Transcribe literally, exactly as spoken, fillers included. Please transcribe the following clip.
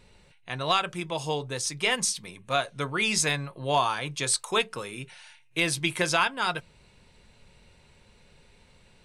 And a lot of people hold this against me. But the reason why, just quickly, is because I'm not a